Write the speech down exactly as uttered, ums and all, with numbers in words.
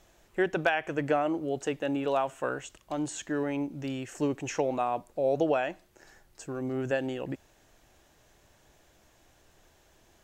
Here at the back of the gun, we'll take the needle out first, unscrewing the fluid control knob all the way to remove that needle.